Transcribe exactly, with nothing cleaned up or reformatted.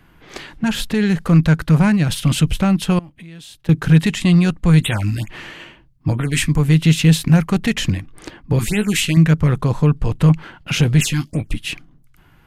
Nasz styl kontaktowania z tą substancją jest krytycznie nieodpowiedzialny. Moglibyśmy powiedzieć, jest narkotyczny, bo wielu sięga po alkohol po to, żeby się upić.